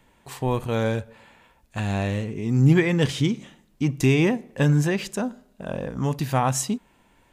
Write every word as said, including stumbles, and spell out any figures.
Voor uh, uh, nieuwe energie, ideeën, inzichten, uh, motivatie.